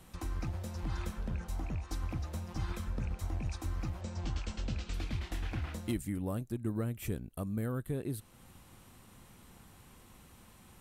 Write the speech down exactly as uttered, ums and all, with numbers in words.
If you like the direction America is